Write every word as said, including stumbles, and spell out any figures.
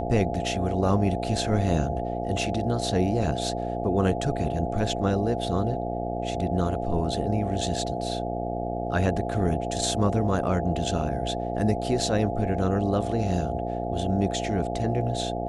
begged that she would allow me to kiss her hand, and she did not say yes, but when I took it and pressed my lips on it, she did not oppose any resistance. I had the courage to smother my ardent desires, and the kiss I imprinted on her lovely hand was a mixture of tenderness